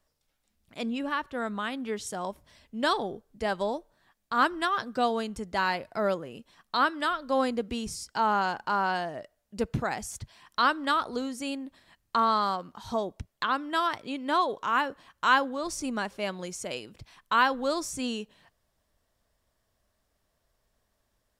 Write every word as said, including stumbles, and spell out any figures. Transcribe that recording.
And you have to remind yourself, no, devil, I'm not going to die early. I'm not going to be uh, uh, depressed. I'm not losing um, hope. I'm not, you know, I, I will see my family saved. I will see